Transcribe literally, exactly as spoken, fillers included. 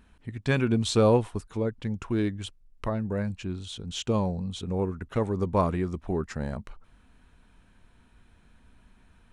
He contented himself with collecting twigs, pine branches, and stones in order to cover the body of the poor tramp.